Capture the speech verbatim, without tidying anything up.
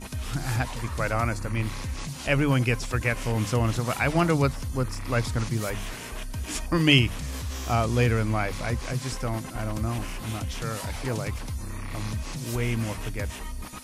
I have to be quite honest. I mean, everyone gets forgetful and so on and so forth. I wonder what what life's going to be like for me uh, later in life. I, I just don't, I don't know. I'm not sure. I feel like I'm way more forgetful.